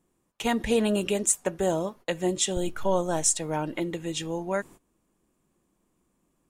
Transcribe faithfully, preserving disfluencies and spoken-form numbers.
Campaigning against the bill eventually coalesced around individual work.